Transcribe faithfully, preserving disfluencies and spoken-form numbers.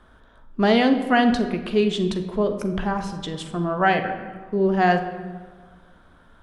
My young friend took occasion to quote some passages from a writer who had